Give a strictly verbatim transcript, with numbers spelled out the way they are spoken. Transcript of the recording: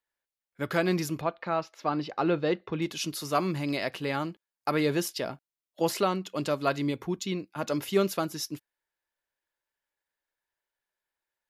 Wir können in diesem Podcast zwar nicht alle weltpolitischen Zusammenhänge erklären, aber ihr wisst ja, Russland unter Wladimir Putin hat am vierundzwanzigsten